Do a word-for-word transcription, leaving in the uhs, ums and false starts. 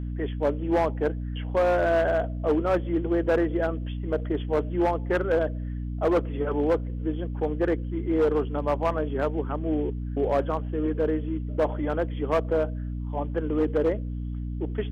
پێشوازی وان کرد ئەو ناژی لێ دەرێژی ئەم پشتیمە پێشوازی وان کرد ئەوەکیژی هەبوو وەک بژن کۆنگرێکی ڕۆژنامەوانەژی هەبوو هەموو ئاجانسێ وێ دەرێژی داخویانەکژی هاتە خواندن لێ دەرێ و پشت